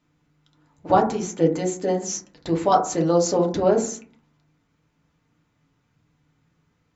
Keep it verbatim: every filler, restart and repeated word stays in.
what is the distance to Fort Siloso Tours?